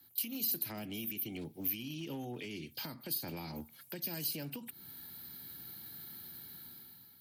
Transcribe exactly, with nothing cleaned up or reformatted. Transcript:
ที่นี่สถานีวิทยุ วี โอ เอ ภาคภาษาลาวกระจายเสียงทุก